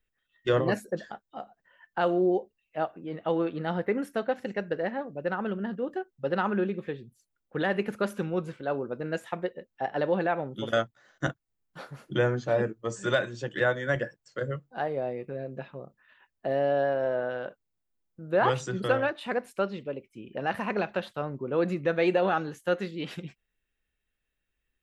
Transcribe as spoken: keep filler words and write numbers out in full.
يا راجل. الناس او يعني او يعني هو تقريبا ستار كرافت اللي كانت بداها، وبعدين عملوا منها دوتا، وبعدين عملوا ليج اوف ليجندز. كلها دي كانت كاستم مودز في الاول، بعدين الناس حبت قلبوها لعبه منفصله. لا لا مش عارف، بس لا دي شكل يعني نجحت، فاهم. ايوه ايوه ده ده حوار. آه... بالعكس بس ف بس انا ما لعبتش حاجات استراتيجي بقالي كتير، يعني اخر حاجه لعبتها شطرنج، واللي هو دي ده بعيد قوي عن الاستراتيجي.